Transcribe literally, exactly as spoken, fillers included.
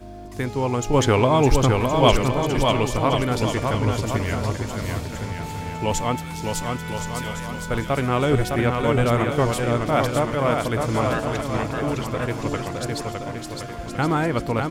Tein tuolloin suosiolla alusta, alussa harvinaisen pitkän prosessin jälkeen. Los Angeles, Los Angeles, pelin tarinaa löyhästi jatkoi Dead Island kaksi ja päästään pelaajat valitsemaan uudesta eri protagonistista. Nämä eivät ole